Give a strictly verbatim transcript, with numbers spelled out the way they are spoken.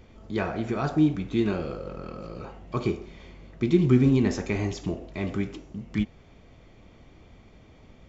ya if you ask me between uh okay between breathing in a secondhand smoke and breath~ breath~